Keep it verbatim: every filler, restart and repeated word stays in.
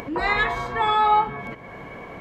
National